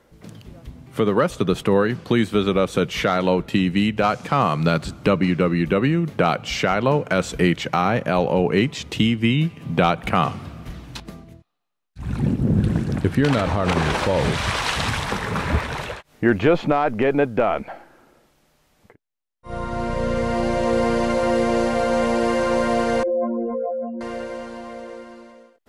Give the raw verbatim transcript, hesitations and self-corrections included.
For the rest of the story, please visit us at shiloh t v dot com. That's w w w dot shiloh, S H I L O H, T V dot com. If you're not hard on your clothes, you're just not getting it done.